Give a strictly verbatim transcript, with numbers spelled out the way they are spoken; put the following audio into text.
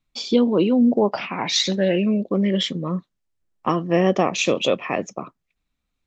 些我用过卡诗的，也用过那个什么 Aveda 是有这个牌子吧？